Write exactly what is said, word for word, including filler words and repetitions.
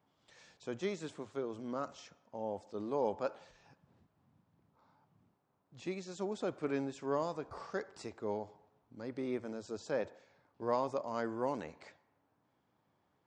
So Jesus fulfills much of the law, but Jesus also put in this rather cryptic, or maybe even, as I said, rather ironic